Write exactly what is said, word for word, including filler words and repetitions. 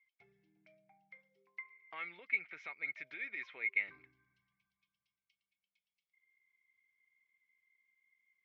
I'm looking for something to do this weekend.